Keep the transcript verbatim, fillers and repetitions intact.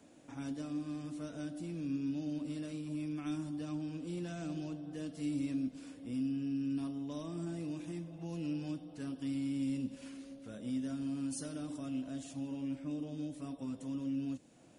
أحدا فأتموا إليهم عهدهم إلى مدتهم إن الله يحب المتقين فإذا انسلخ الأشهر الحرم فاقتلوا المشركين